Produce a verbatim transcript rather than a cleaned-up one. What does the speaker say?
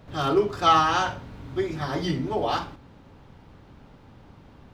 หาลูกค้าไปหาหญิงป่ะวะ